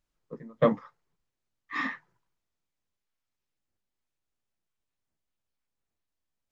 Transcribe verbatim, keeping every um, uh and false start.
haciendo trampa.